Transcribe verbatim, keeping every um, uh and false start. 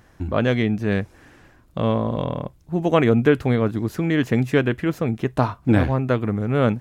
음. 만약에 이제 어, 후보 간의 연대를 통해 가지고 승리를 쟁취해야 될 필요성이 있겠다라고 네. 한다 그러면은